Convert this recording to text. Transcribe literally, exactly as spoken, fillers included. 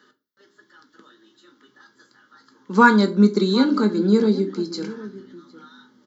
ваня дмитриенко венера юпитер